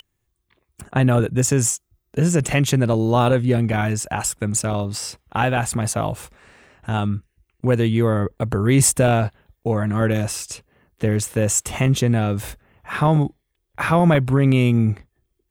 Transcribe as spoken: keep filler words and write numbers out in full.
I know that this is this is a tension that a lot of young guys ask themselves. I've asked myself, um, whether you're a barista or an artist, there's this tension of how how am I bringing